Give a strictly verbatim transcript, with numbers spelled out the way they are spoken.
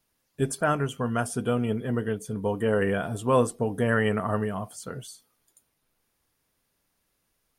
Its founders were Macedonian immigrants in Bulgaria as well as Bulgarian army officers.